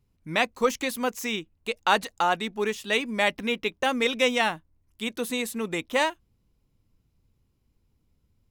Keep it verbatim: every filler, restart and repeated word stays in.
ਮੈਂ ਖੁਸ਼ਕਿਸਮਤ ਸੀ ਕਿ ਅੱਜ "ਆਦਿਪੁਰਸ਼" ਲਈ ਮੈਟਨੀ ਟਿਕਟਾਂ ਮਿਲ ਗਈਆਂ। ਕੀ ਤੁਸੀਂ ਇਸ ਨੂੰ ਦੇਖਿਆ?